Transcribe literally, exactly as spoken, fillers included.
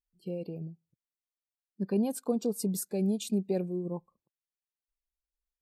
теорему. Наконец кончился бесконечный первый урок.